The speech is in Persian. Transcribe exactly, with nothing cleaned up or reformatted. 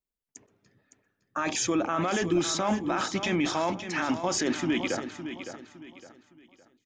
عکس‌العمل دوستام وقتی که میخوام تنها سلفی بگیرم